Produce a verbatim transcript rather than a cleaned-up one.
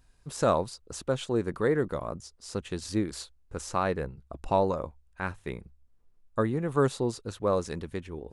themselves, especially the greater gods, such as Zeus, Poseidon, Apollo, Athene, are universals as well as individuals.